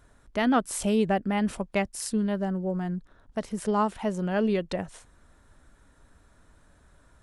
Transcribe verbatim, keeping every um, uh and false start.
Dare not say that man forgets sooner than woman, that his love has an earlier death.